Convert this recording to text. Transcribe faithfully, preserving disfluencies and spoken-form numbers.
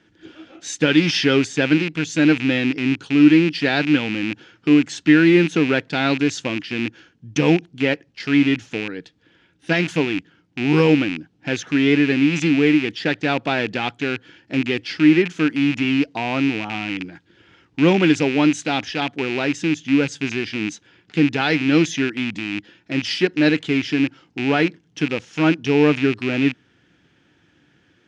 Studies show seventy percent of men, including Chad Millman, who experience erectile dysfunction, don't get treated for it. Thankfully, Roman has created an easy way to get checked out by a doctor and get treated for E D online. Roman is a one-stop shop where licensed U S physicians can diagnose your E D and ship medication right to the front door of your Greenwich